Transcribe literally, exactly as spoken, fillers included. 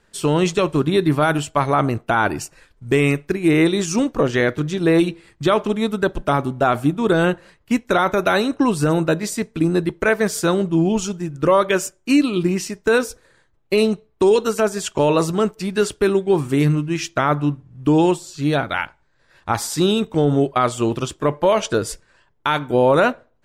de autoria de vários parlamentares, dentre eles um projeto de lei de autoria do deputado Davi Duran, que trata da inclusão da disciplina de prevenção do uso de drogas ilícitas em todas as escolas mantidas pelo governo do estado do Ceará. Assim como as outras propostas, agora